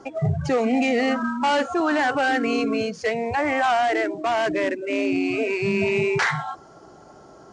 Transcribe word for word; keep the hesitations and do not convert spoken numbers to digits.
ചുങ്കിൽ അസുലഭ നിമിഷങ്ങൾ ആരം പകർന്നേ.